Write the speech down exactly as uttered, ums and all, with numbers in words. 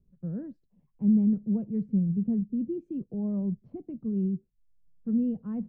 first, and then what you're seeing, because B B C Oral typically, for me, I